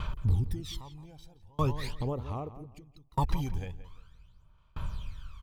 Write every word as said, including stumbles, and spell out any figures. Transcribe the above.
ভূতের সামনে আসার ভয় আমার হাড় পর্যন্ত কাঁপিয়ে দেয়।